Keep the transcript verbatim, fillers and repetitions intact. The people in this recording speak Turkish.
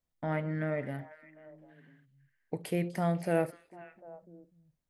Aynen öyle. O Cape Town tarafı